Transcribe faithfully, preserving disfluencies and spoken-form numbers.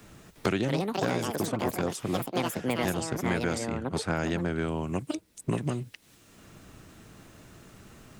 Pero ya no, ya incluso en bloqueador solar, ya no sé, me veo así, o sea, ya me veo normal, normal.